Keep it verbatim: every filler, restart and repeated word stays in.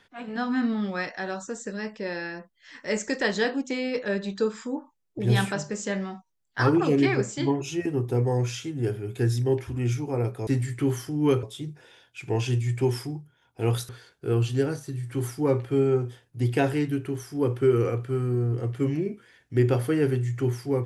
Énormément, ouais. Alors ça, c'est vrai que... Est-ce que tu as déjà goûté euh, du tofu ou Bien bien pas sûr. spécialement? Ah Ah, oui, j'en ok ai beaucoup aussi. mangé, notamment en Chine, il y avait quasiment tous les jours à la cantine. C'était du tofu à la cantine, je mangeais du tofu. Alors, c'est- euh, en général, c'est du tofu un peu, des carrés de tofu un peu, un peu, un peu mou, mais parfois il y avait du tofu